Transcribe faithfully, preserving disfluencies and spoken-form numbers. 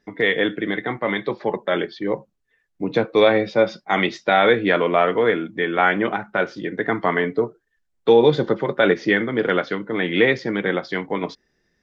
que el primer campamento fortaleció muchas, todas esas amistades y a lo largo del, del año hasta el siguiente campamento, todo se fue fortaleciendo, mi relación con la iglesia, mi relación con los